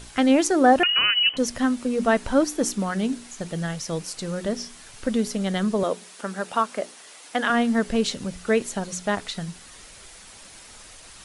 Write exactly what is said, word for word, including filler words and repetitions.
"And here's a letter just come for you by post this morning," said the nice old stewardess, producing an envelope from her pocket and eyeing her patient with great satisfaction.